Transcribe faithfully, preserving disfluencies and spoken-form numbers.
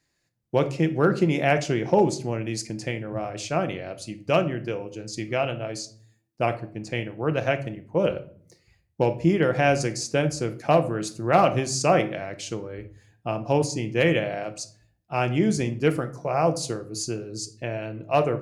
What can, where can you actually host one of these containerized Shiny apps? You've done your diligence. You've got a nice Docker container. Where the heck can you put it? Well, Peter has extensive coverage throughout his site, actually, um, hosting data apps on using different cloud services and other